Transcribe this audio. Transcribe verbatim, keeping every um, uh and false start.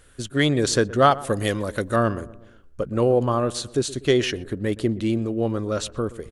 His greenness had dropped from him like a garment, but no amount of sophistication could make him deem the woman less perfect.